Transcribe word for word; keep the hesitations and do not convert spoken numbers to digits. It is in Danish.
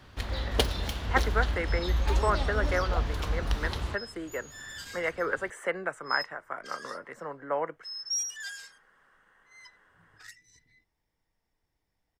Happy birthday, baby. Du får en bedre gave, når vi kommer hjem til Tennessee igen. Men jeg kan jo altså ikke sende dig så meget herfra, når det er sådan nogle lorte...